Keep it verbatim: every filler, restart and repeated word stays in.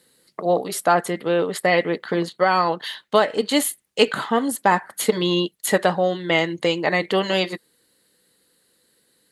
what we started with. We started with Chris Brown, but it just, it comes back to me to the whole men thing. And I don't know if